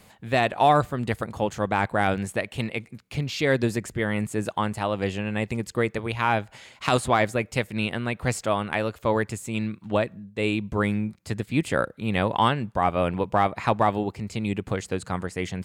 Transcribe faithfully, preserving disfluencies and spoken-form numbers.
that are from different cultural backgrounds that can can share those experiences on television. And I think it's great that we have housewives like Tiffany and like Crystal, and I look forward to seeing what they bring to the future, you know, on Bravo, and what Bravo, how Bravo will continue to push those conversations